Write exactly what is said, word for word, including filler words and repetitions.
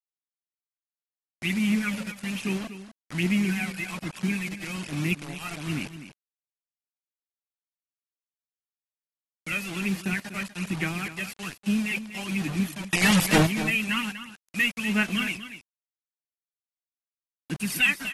Maybe you have the potential, or maybe you have the opportunity to go and make a lot of money. But as a living sacrifice unto God, guess what? He may call you to do something else, and you may not make all that money. It's a sacrifice.